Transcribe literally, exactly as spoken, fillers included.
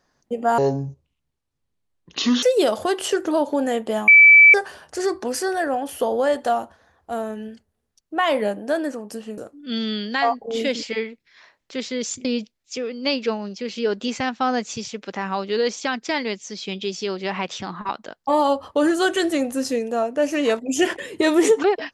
一般嗯，其实也会去客户那边，就是不是那种所谓的嗯卖人的那种咨询的。嗯，那确实就是对，就是那种就是有第三方的，其实不太好。我觉得像战略咨询这些，我觉得还挺好的。哦，我是做正经咨询的，但是也不是，也不是。